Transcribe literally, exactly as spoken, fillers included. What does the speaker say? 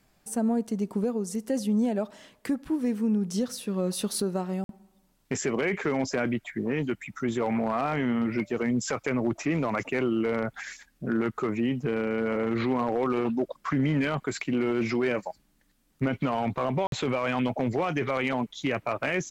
récemment été découvert aux États-Unis. Alors, que pouvez-vous nous dire sur, sur ce variant ? Et c'est vrai qu'on s'est habitué depuis plusieurs mois, je dirais une certaine routine dans laquelle euh, le Covid euh, joue un rôle beaucoup plus mineur que ce qu'il jouait avant. Maintenant, par rapport à ce variant, donc on voit des variants qui apparaissent